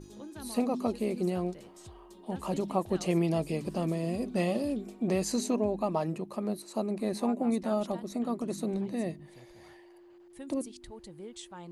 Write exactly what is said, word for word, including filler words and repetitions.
생각하기에 그냥 어, 가족하고 재미나게 그다음에 내, 내 스스로가 만족하면서 사는 게 성공이다라고 생각을 했었는데 또